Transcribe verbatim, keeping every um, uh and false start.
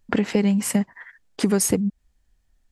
preferência que você